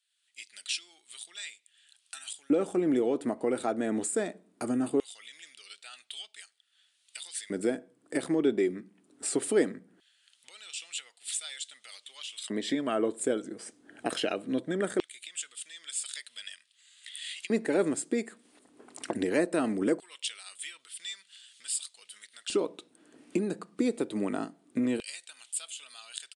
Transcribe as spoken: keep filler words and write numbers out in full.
התנגשו וכולי. אנחנו לא יכולים לראות מה כל אחד מהם עושה, אבל אנחנו יכולים למדוד את האנטרופיה. איך עושים את זה? איך מודדים? סופרים. בוא נרשום שבקופסה יש טמפרטורה של חמישים מעלות צלזיוס. עכשיו נותנים לחלקיקים שבפנים לשחק ביניהם. אם נתקרב מספיק, נראה את המולקולות של האוויר בפנים משחקות ומתנגשות. אם נקפיא את התמונה, נראה את המצב של המערכת